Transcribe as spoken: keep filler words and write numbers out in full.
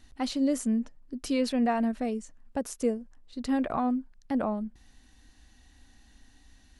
As she listened, the tears ran down her face, but still she turned on and on.